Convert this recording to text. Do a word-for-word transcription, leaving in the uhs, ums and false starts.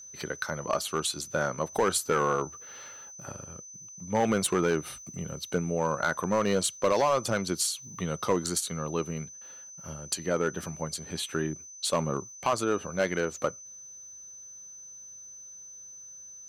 make it a kind of us versus them. Of course, there are uh, moments where they've, you know, it's been more acrimonious, but a lot of times it's, you know, coexisting or living uh, together at different points in history. Some are positive or negative, but